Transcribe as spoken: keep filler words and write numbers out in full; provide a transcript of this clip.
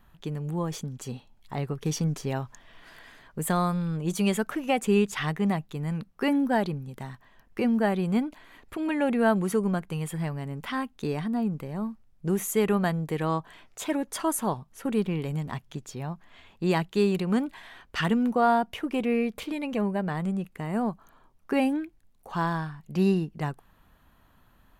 크기는 무엇인지 알고 계신지요? 우선 이 중에서 크기가 제일 작은 악기는 꽹과리입니다. 꽹과리는 풍물놀이와 무속음악 등에서 사용하는 타악기의 하나인데요. 노쇠로 만들어 채로 쳐서 소리를 내는 악기지요. 이 악기의 이름은 발음과 표기를 틀리는 경우가 많으니까요. 꽹과리라고